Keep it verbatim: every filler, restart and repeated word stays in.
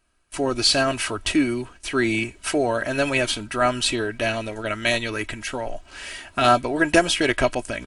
for the sound for two, three, four, and then we have some drums here down that we're going to manually control. Uh, but we're going to demonstrate a couple things.